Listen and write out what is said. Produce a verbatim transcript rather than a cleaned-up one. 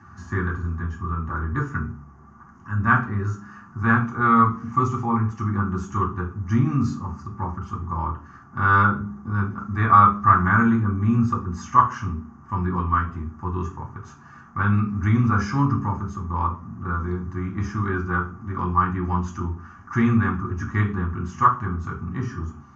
say that his intention was entirely different. And that is that, uh, first of all, it's to be understood that dreams of the prophets of God, uh, they are primarily a means of instruction from the Almighty for those prophets. When dreams are shown to prophets of God, uh, the, the issue is that the Almighty wants to train them, to educate them, to instruct them in certain issues.